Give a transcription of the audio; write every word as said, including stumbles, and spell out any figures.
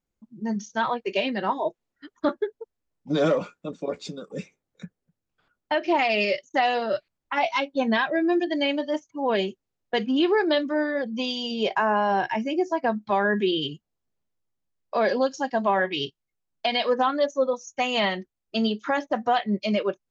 It's not like the game at all. No, unfortunately. Okay, so I, I cannot remember the name of this toy, but do you remember the, uh, I think it's like a Barbie, or it looks like a Barbie, and it was on this little stand, and you pressed a button and it would